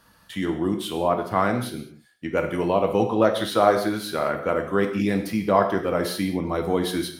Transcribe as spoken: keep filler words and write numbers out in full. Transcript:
to your roots a lot of times, and you've got to do a lot of vocal exercises. Uh, I've got a great E N T doctor that I see when my voice is